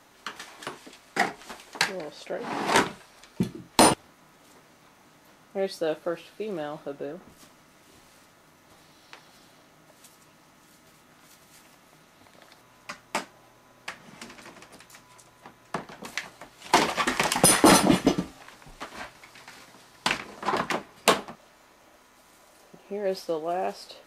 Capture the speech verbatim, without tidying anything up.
A little straight. There's the first female Habu. Here is the last